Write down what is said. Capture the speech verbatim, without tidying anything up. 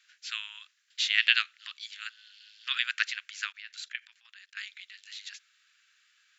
So she ended up not even not even touching the pizza. We had to scrape off all the entire ingredients, and she just